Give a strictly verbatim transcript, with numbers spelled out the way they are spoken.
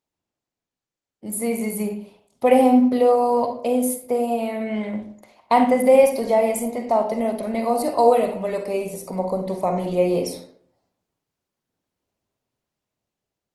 Sí, sí, sí. Por ejemplo, este, mm, antes de esto, ¿ya habías intentado tener otro negocio? O bueno, como lo que dices, como con tu familia y eso.